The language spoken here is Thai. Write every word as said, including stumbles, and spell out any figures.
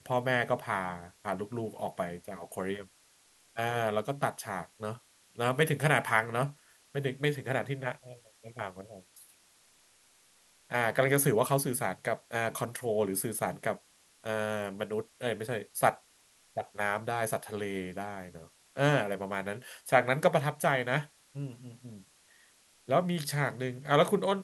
พ่อแม่ก็พาพาลูกๆออกไปจากอควาเรียมอ่าแล้วก็ตัดฉากเนาะนะไม่ถึงขนาดพังเนาะไม่ถึงไม่ถึงขนาดที่หน้าหน้าต่างมันออกอ่ากำลังจะสื่อว่าเขาสื่อสารกับอ่าคอนโทรลหรือสื่อสารกับอ่ามนุษย์เอ้ยไม่ใช่สัตว์สัตว์น้ำได้สัตว์ทะเลได้เนาะอ่าอะไรประมาณนั้นฉากนั้นก็ประทับใจนะอืมอืมอืมแล้วมีฉากหนึ่งอ่าแล้วคุณอ้น